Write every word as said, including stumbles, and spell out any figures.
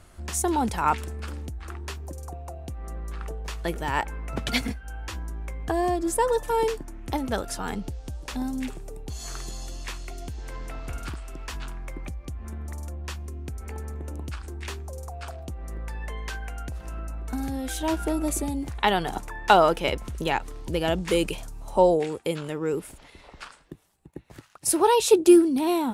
some on top. Like that. uh, does that look fine? I think that looks fine. Um... Uh, should I fill this in? I don't know. Oh, okay. Yeah, they got a big hole in the roof. So what I should do now